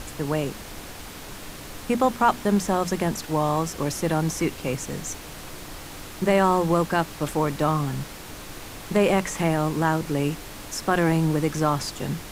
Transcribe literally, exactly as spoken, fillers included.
the weight. People prop themselves against walls or sit on suitcases. They all woke up before dawn. They exhale loudly, sputtering with exhaustion.